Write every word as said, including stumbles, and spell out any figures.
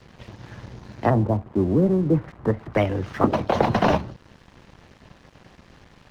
and that you will lift the spell from it.